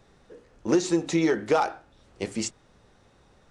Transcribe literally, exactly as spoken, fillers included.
Listen to your gut. If you